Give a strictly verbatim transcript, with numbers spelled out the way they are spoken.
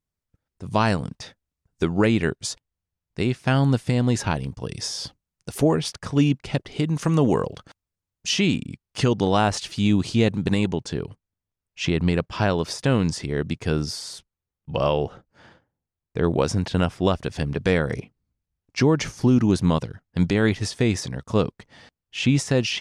The Violent, the Raiders, they found the family's hiding place, the forest Khalib kept hidden from the world. She killed the last few he hadn't been able to. She had made a pile of stones here because, well, there wasn't enough left of him to bury. George flew to his mother and buried his face in her cloak. She said she